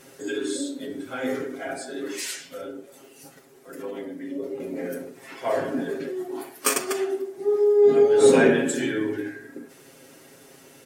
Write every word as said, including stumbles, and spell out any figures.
this entire passage, but we're going to be looking at part of it. I've decided to